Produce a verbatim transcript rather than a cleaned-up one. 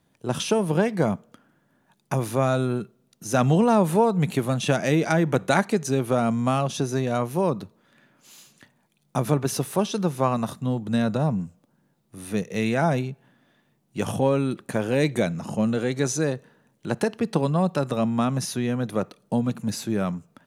לחשוב רגע, אבל זה אמור לעבוד, מכיוון שה-איי איי בדק את זה ואמר שזה יעבוד. אבל בסופו של דבר אנחנו בני אדם, ו-איי איי יכול כרגע, נכון לרגע זה, לתת פתרונות עד רמה מסוימת ועד עומק מסוים.